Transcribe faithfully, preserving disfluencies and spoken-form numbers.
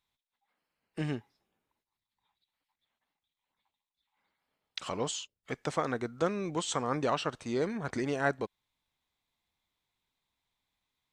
مهم. خلاص اتفقنا جدا. بص انا عندي عشر ايام هتلاقيني قاعد